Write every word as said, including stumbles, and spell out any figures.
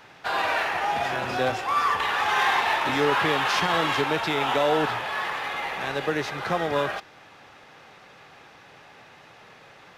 And uh, the European challenger Mitty in gold, and the British and Commonwealth